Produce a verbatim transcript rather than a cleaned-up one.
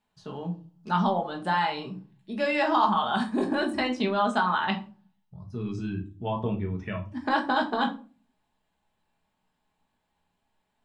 说，然后我们在一个月后好了，再请 Will 上来。哇，这个是挖洞给我跳。